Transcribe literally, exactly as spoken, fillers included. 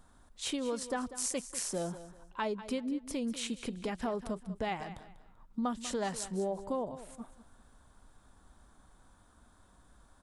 She was that sick, sir. I didn't think she could get out of bed, much less walk off.